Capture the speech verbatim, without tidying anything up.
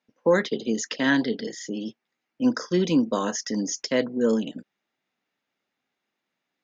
supported his candidacy, including Boston's Ted Williams.